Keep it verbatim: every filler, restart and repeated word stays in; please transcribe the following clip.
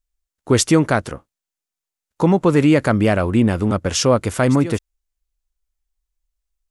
Cuestión catro. Como podería cambiar a urina dunha persoa que fai moito